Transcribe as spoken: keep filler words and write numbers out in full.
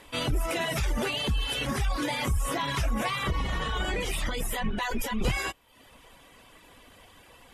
About to